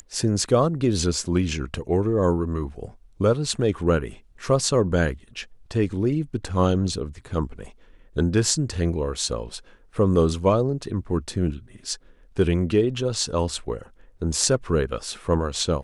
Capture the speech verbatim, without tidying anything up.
Since God gives us leisure to order our removal, let us make ready, truss our baggage, take leave betimes of the company, and disentangle ourselves from those violent importunities that engage us elsewhere and separate us from ourselves.